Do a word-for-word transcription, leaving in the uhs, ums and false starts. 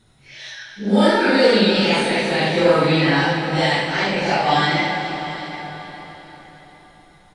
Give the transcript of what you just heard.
One really unique aspect of Your Arena that I picked up on